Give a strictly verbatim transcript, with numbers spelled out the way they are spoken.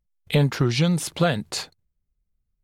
Intrusion splint.